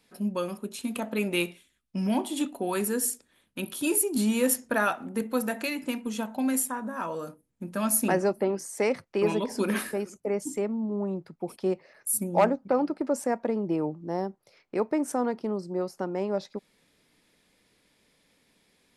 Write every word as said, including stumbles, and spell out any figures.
com o banco, tinha que aprender um monte de coisas em quinze dias para depois daquele tempo já começar a dar aula. Então, Mas assim, eu tenho foi uma certeza que isso loucura. te fez crescer muito, porque olha o Sim, tanto que você aprendeu, né? Eu pensando aqui nos meus também, eu acho que